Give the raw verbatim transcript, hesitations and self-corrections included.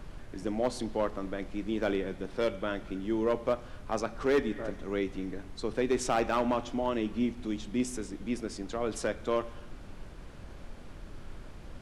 It's the most important bank in Italy and the third bank in Europe, uh, has a credit right. rating. So if they decide how much money give to each business, business in travel sector,